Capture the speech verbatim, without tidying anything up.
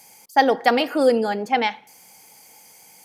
สรุปจะไม่คืนเงินใช่ไหม